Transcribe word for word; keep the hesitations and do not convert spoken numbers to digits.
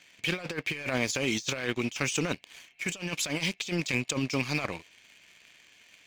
필라델피아 해랑에서의 이스라엘군 철수는 휴전 협상의 핵심 쟁점 중 하나로